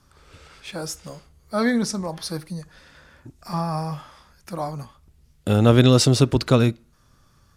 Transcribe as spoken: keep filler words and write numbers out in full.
Šest, no. Já vím, kde jsem byla posledně v kině. A je to dávno. Na vinyle jsem se potkal i